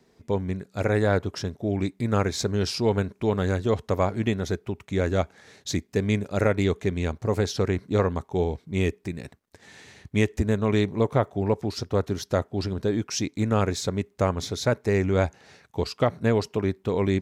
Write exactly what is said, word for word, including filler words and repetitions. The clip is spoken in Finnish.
Pommin räjäytyksen kuuli Inarissa myös Suomen tuon ajan johtava ydinasetutkija ja sittemmin radiokemian professori Jorma K. Miettinen. Miettinen oli lokakuun lopussa tuhatyhdeksänsataakuusikymmentäyksi Inarissa mittaamassa säteilyä, koska Neuvostoliitto oli